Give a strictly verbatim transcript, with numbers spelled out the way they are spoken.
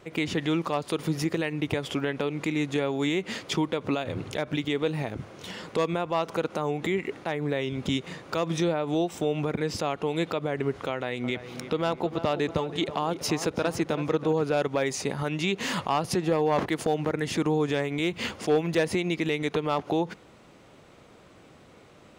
के schedule caste और physical handicap student है उनके लिए जो है वो ये छूट अप्लाई एप्लीकेबल है। तो अब मैं बात करता हूँ कि टाइमलाइन की, कब जो है वो फॉर्म भरने स्टार्ट होंगे, कब एडमिट कार्ड आएंगे। तो मैं आपको बता देता हूँ कि आज से सत्रह सितंबर दो हज़ार बाईस से, हाँ जी आज से जो है वो आपके फॉर्म भरने शुरू हो जाएंगे। फॉर्म जैसे ही निकलेंगे तो मैं आपको